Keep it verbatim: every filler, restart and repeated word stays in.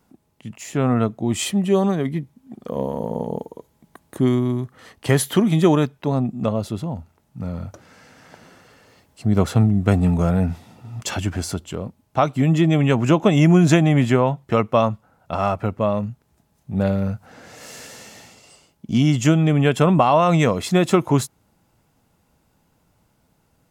출연을 했고 심지어는 여기 어, 그 게스트로 굉장히 오랫동안 나갔어서 네. 김기덕 선배님과는 자주 뵀었죠. 박윤지님은요. 무조건 이문세님이죠. 별밤. 아 별밤. 네. 이준님은요. 저는 마왕이요. 신해철 고스